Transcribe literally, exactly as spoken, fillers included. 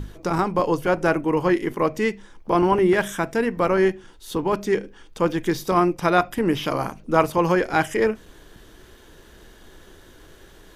متهم به عضویت در گروه‌های افراطی به عنوان یک خطری برای ثبات تاجیکستان تلقی می شود. در سالهای اخیر